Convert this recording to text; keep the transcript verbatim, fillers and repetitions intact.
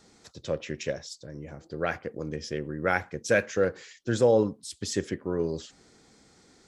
to touch your chest, and you have to rack it when they say re-rack, et cetera. There's all specific rules.